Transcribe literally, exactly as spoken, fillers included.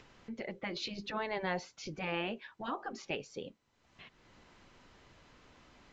that she's joining us today. Welcome, Stacy.